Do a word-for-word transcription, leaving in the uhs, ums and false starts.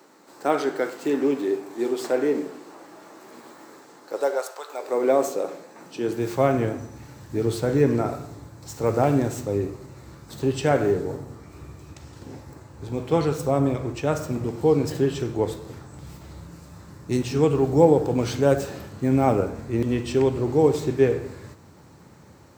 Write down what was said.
Так же, как те люди в Иерусалиме. Когда Господь направлялся через Вифанию в Иерусалим на страдания свои, встречали Его. То есть мы тоже с вами участвуем в духовной встрече Господа. И ничего другого помышлять не надо, и ничего другого в себе